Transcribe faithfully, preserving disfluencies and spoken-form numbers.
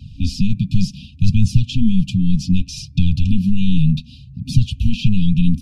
you see, because there's been such a move towards next day delivery and such pushing on getting